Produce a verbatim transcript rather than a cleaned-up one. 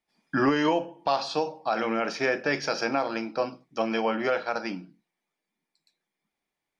Luego pasó a la Universidad de Texas en Arlington, donde volvió al jardín.